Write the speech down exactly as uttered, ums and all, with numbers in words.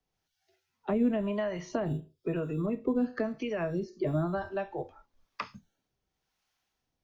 Hay una mina de sal, pero de muy pocas cantidades, llamada La Copa.